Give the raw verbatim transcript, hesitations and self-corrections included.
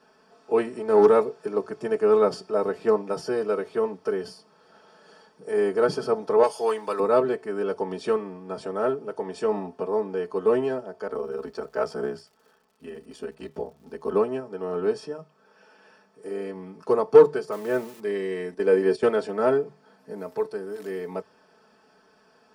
hoy inaugurar lo que tiene que ver la, la región, la sede de la región tres. Eh, gracias a un trabajo invalorable que de la Comisión Nacional, la Comisión, perdón, de Colonia, a cargo de Richard Cáceres y, y su equipo de Colonia, de Nueva Helvecia, eh, con aportes también de, de la Dirección Nacional, en aportes de, de